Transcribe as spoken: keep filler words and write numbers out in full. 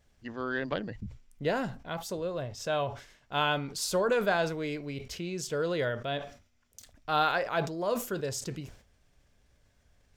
you for inviting me. Yeah, absolutely. So um, sort of as we, we teased earlier, but uh, I, I'd love for this to be